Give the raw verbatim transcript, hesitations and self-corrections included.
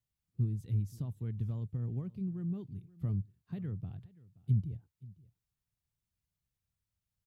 who is a software developer working remotely from Hyderabad, India.